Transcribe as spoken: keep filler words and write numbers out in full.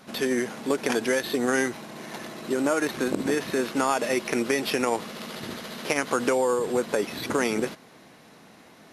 to look in the dressing room, you'll notice that this is not a conventional camper door with a screen. This